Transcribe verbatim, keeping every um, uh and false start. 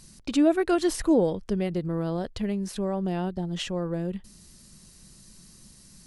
Did you ever go to school? Demanded Marilla, turning the Sorrel Mare down the shore road.